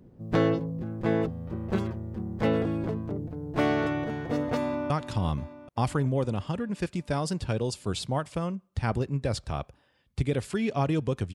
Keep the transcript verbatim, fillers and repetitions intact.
.com, offering more than one hundred fifty thousand titles for smartphone, tablet, and desktop. To get a free audiobook of